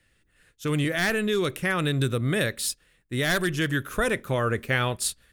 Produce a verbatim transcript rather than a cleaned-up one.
So when you add a new account into the mix, the average of your credit card accounts